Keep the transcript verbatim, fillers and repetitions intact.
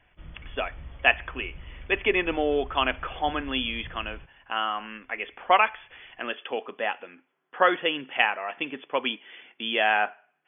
So that's clear. Let's get into more kind of commonly used kind of, um, I guess, products, and let's talk about them. Protein powder. I think it's probably the uh,